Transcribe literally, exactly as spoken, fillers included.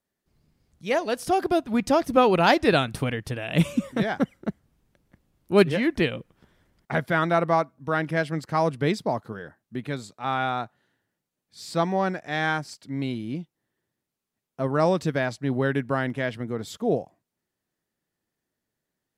Yeah, let's talk about, we talked about what I did on Twitter today. Yeah. What'd yeah. you do? I found out about Brian Cashman's college baseball career because uh, someone asked me, a relative asked me, where did Brian Cashman go to school?